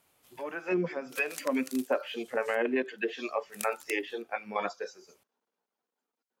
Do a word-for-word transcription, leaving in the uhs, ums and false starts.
Buddhism has been from its inception primarily a tradition of renunciation and monasticism.